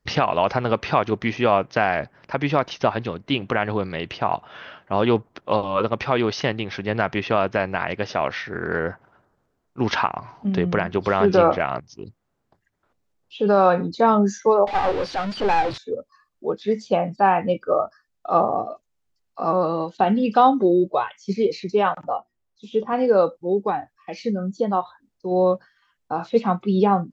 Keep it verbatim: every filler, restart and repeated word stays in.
票，然后他那个票就必须要在他必须要提早很久订，不然就会没票。然后又呃那个票又限定时间段，必须要在哪一个小时入场，对，不然嗯，就不让进这是的，样子。是的，你这样说的话，我想起来是我之前在那个呃呃梵蒂冈博物馆，其实也是这样的，就是它那个博物馆还是能见到很多呃非常不一样